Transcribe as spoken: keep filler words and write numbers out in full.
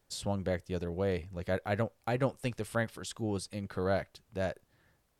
swung back the other way. Like I, I don't I don't think the Frankfurt School is incorrect that